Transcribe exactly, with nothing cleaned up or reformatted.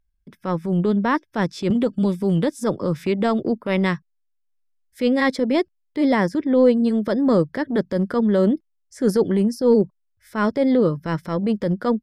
vào vùng Donbass và chiếm được một vùng đất rộng ở phía đông Ukraine. Phía Nga cho biết, tuy là rút lui nhưng vẫn mở các đợt tấn công lớn, sử dụng lính dù, pháo tên lửa và pháo binh tấn công.